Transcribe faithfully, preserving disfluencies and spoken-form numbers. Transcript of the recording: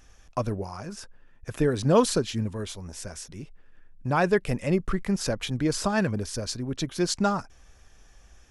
Otherwise, if there is no such universal necessity, neither can any preconception be a sign of a necessity which exists not.